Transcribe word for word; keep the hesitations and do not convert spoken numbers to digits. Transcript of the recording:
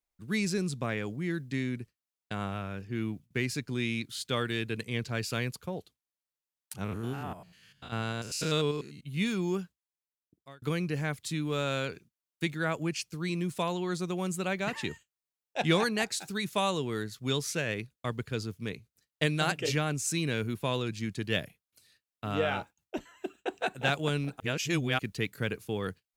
reasons by a weird dude uh, who basically started an anti-science cult. I don't know. Wow. Uh, so you are going to have to uh, figure out which three new followers are the ones that I got you. Your next three followers, we'll say, are because of me, and not okay. John Cena, who followed you today. Uh, yeah. That one, we could take credit for.